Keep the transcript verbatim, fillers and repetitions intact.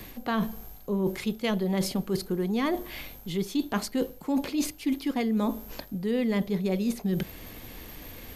Pas aux critères de nation postcoloniale, je cite, parce que complice culturellement de l'impérialisme.